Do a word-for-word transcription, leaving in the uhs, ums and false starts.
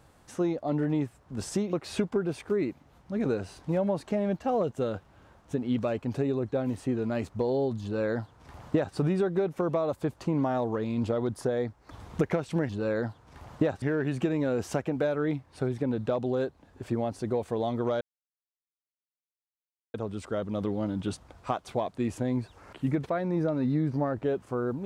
Underneath the seat looks super discreet. Look at this. You almost can't even tell it's a it's an e-bike until you look down and you see the nice bulge there. Yeah, so these are good for about a fifteen mile range, I would say. The customer is there. Yeah, here he's getting a second battery, so he's going to double it if he wants to go for a longer ride. He'll just grab another one and just hot swap these things. You could find these on the used market for